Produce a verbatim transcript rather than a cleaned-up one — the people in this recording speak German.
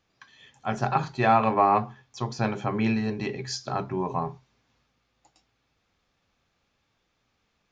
Als er acht Jahre war, zog seine Familie in die Extremadura.